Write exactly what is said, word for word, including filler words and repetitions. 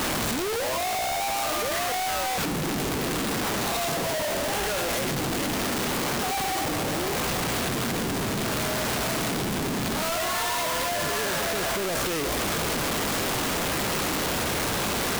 Full update.